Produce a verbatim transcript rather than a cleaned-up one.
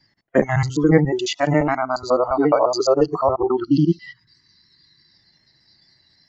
به منظور نوشتن نرم‌افزارهای آزاد کاربردی